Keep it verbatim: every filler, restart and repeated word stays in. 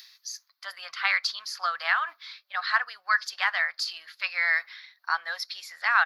does the entire team slow down? You know, how do we work together to figure um, those pieces out?